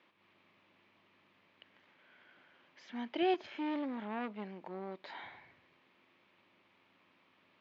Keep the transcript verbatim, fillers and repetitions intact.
смотреть фильм робин гуд